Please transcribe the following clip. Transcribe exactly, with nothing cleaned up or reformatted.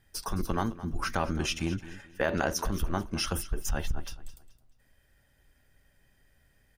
Konsonantenbuchstaben bestehen, werden als Konsonantenschrift bezeichnet.